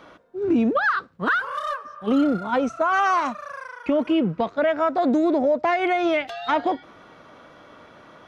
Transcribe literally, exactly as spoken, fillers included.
Lima? लीम भाई साहब, क्योंकि बकरे का तो दूध होता ही नहीं है। आपको